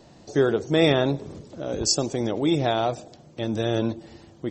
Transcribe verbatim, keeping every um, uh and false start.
spirit of man uh, is something that we have, and then